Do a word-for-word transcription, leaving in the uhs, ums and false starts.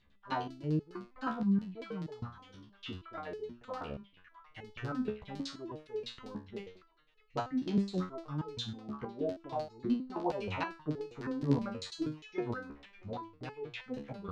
I may become your ally, she cried in triumph, and turned a tense little face toward Jake. But the instant her eyes moved, the wolf dog leaped away half the way to the room and stood shivering, more devilish than ever.